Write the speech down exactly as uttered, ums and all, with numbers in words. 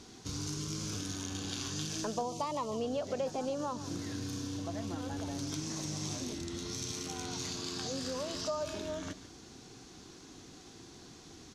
Ang pautan na, maminyo pa dahil tanim mo. Bakit makakanta? Ay, ko yun.